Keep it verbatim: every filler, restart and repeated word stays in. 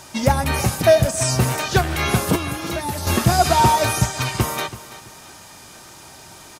Youngsters, young foolish cowboys.